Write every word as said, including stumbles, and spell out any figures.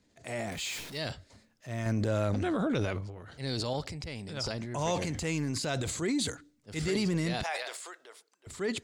ash. Yeah. And um, I've never heard of that before. And it was all contained inside yeah. your refrigerator. All contained inside the freezer. The it didn't even impact yeah, yeah. The, fr- the, the fridge